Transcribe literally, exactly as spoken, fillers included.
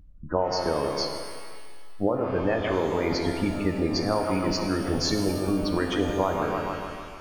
Gallstones. One of the natural ways to keep kidneys healthy is through consuming foods rich in fiber.